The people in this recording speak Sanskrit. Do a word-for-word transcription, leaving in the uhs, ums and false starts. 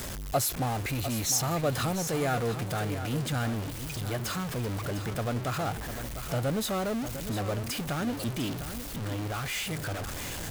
अस्माभिः सावधानतया रोपितानि बीजानि यथा वयं कल्पितवन्तः तदनुसारं न वर्धितानि इति नैराश्यकरम्।